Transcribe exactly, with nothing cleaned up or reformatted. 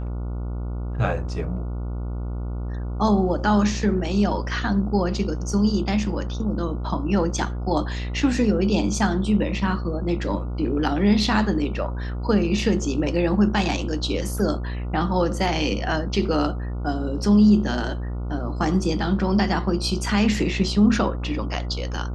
看节目？哦，我倒是没有看过这个综艺，但是我听我的朋友讲过，是不是有一点像剧本杀和那种，比如狼人杀的那种，会涉及每个人会扮演一个角色，然后在呃这个呃综艺的呃环节当中，大家会去猜谁是凶手这种感觉的。